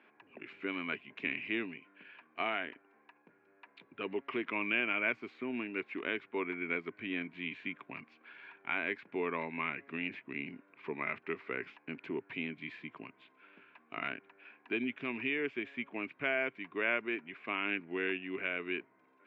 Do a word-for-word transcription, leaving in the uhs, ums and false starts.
You're feeling like you can't hear me. All right. Double click on that. Now that's assuming that you exported it as a P N G sequence. I export all my green screen from After Effects into a P N G sequence. All right. Then you come here, say sequence path. You grab it. You find where you have it